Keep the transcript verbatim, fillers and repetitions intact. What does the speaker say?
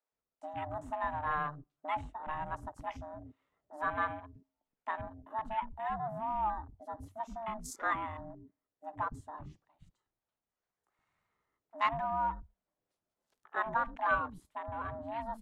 die Nutzungen oder nicht oder was dazwischen, sondern dann hört ihr irgendwo so zwischen den Zeilen, wie Gott zu euch spricht. Wenn du an Gott glaubst, wenn du an Jesus